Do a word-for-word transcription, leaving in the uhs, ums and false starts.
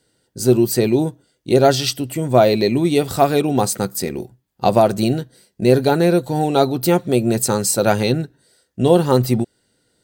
զրուցելու, երաժշտություն վայելելու և խաղերու մասնակցելու։ Ավարտին ներկաները քահանայությամբ մեկնեցան սրահեն, նոր հանդիպում